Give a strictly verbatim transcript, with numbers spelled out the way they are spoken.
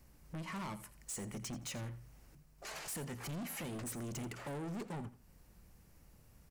"We have," said the teacher. So the three friends laid out all the